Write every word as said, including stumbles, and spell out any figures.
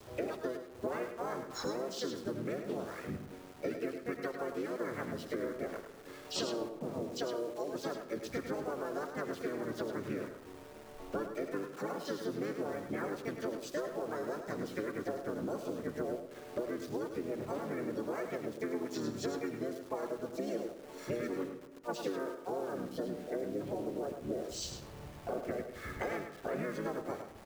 If the right arm crosses the midline, it gets picked up by the other hemisphere again. So, so all of a sudden, it's controlled by my left hemisphere when it's over here. But if it crosses the midline, now it's controlled still by my left hemisphere because that's got the muscle to control, but it's working in harmony with the right hemisphere, which is observing this part of the field. And you would cross your arms and, and you hold them like this. Okay? And uh, here's another part.